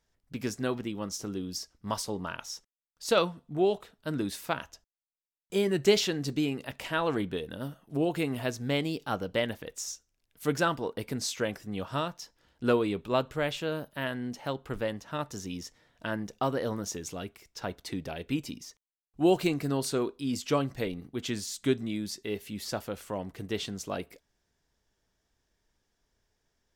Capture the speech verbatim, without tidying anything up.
because nobody wants to lose muscle mass. So, walk and lose fat. In addition to being a calorie burner, walking has many other benefits. For example, it can strengthen your heart, lower your blood pressure, and help prevent heart disease and other illnesses like type two diabetes. Walking can also ease joint pain, which is good news if you suffer from conditions like